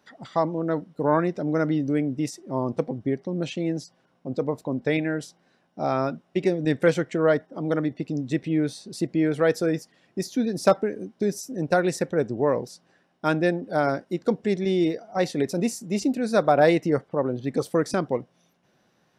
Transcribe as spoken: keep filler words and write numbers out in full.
how I'm gonna run it. I'm gonna be doing this on top of virtual machines, on top of containers. Uh, picking the infrastructure, right? I'm gonna be picking G P Us, C P Us, right? So it's it's two separate, two entirely separate worlds, and then uh, it completely isolates. And this this introduces a variety of problems because, for example,